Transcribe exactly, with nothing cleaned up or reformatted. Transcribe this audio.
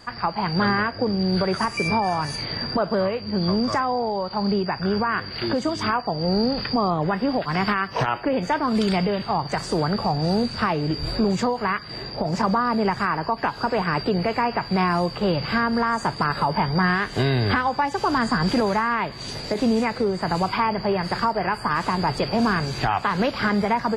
เขาแผงม้าคุณบริพัตรสุนทรเปิดเผยถึงเจ้าทองดีแบบนี้ว่าคือช่วงเช้าของวันที่หกนะคะคือเห็นเจ้าทองดีเนี่ยเดินออกจากสวนของไผ่ลุงโชคละของชาวบ้านนี่แหละค่ะแล้วก็กลับเข้าไปหากินใกล้ๆกับแนวเขตห้ามล่าสัตว์ป่าเขาแผงม้าห่างออกไปสักประมาณสามกิโลได้แล้วทีนี้เนี่ยคือสัตวแพทย์พยายามจะเข้าไปรักษาอาการบาดเจ็บให้มันแต่ไม่ทันจะได้เข้าไป